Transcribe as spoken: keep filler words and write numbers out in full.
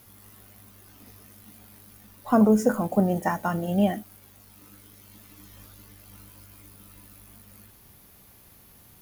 ความรู้สึกของคุณนินจาตอนนี้เนี่ย